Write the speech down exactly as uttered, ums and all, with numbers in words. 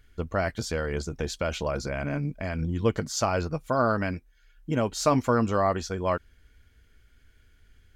the practice areas that they specialize in. And, and you look at the size of the firm, and, you know, some firms are obviously large.